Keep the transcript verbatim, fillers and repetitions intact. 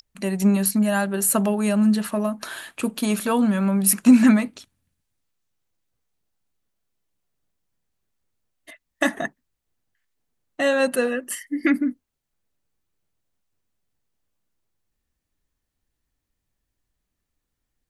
dinliyorsun genel böyle sabah uyanınca falan. Çok keyifli olmuyor mu müzik dinlemek? Evet, evet.